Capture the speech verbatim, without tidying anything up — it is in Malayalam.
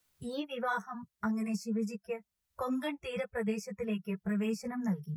ഈ വിവാഹം അങ്ങനെ ശിവജിക്ക് കൊങ്കൺ തീരപ്രദേശത്തിലേക്ക് പ്രവേശനം നൽകി.